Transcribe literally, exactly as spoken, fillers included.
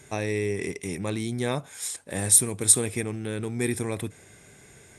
e e maligna, ehm, sono persone che non non meritano la tua